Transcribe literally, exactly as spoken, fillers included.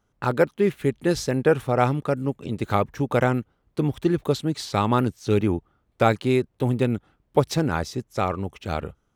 اگر تُہۍ fitness centre فراہم کرنُک انتخاب چھِو کران تہٕ مختلف قٕسمٕک سامان ژٲرِو تاکہ تُہنٛدٮ۪ن پوٚژھٮ۪ن آسہِ ژارنُک چارٕ۔